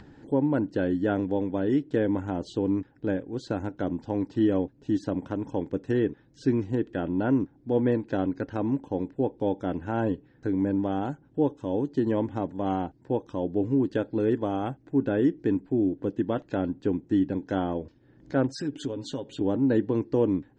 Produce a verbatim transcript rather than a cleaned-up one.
ความมั่นใจอย่างว่องไวแก่มหาชนและอุตสาหกรรมท่องเที่ยวที่สำคัญของประเทศซึ่งเหตุการณ์นั้นบ่แม่นการกระทำของพวกก่อการร้ายถึงแม้นว่าพวกเขาจะยอมรับว่าพวกเขาบ่ฮู้จักเลยว่าผู้ใดเป็นผู้ปฏิบัติการโจมตีดังกล่าวการสืบสวนสอบสวนในเบื้องต้น